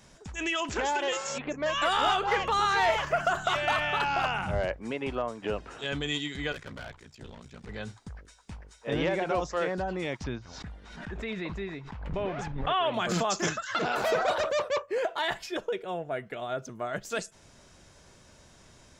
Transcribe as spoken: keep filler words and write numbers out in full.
In the Old Got Testament. It. You can make it. Oh, goodbye! Yeah! Alright, mini long jump. Yeah, mini, you, you gotta come back. It's your long jump again. And you, you gotta go stand on the X's. It's easy, it's easy. Boom. Oh my fucking. I actually like, oh my god, that's embarrassing.